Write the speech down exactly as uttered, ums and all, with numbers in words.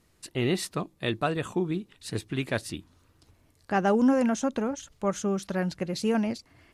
En esto, el padre Jubi se explica así. Cada uno de nosotros, por sus transgresiones,